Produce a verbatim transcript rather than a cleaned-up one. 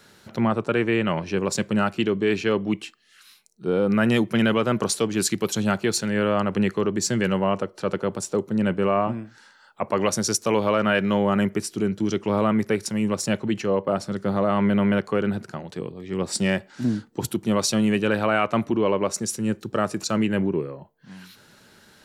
To máte tady vy, no, že vlastně po nějaký době, že jo, buď na ně úplně nebyl ten prostor, že vždycky potřebuješ nějakého seniora nebo někoho, kdo by se věnoval, tak třeba ta kapacita úplně nebyla. Hmm. A pak vlastně se stalo, hele, najednou, já nevím, pět studentů řeklo, hele, my tady chceme mít vlastně jakoby job, a já jsem řekl, hele, já mám jenom jako jeden headcount, jo. Takže vlastně hmm. postupně vlastně oni věděli, hele, já tam půjdu, ale vlastně stejně tu práci třeba mít nebudu, jo. Hmm.